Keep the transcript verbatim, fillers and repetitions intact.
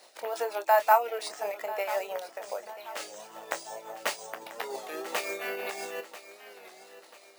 Prima dezvolta taurul și să ne cânte imnul pe podium.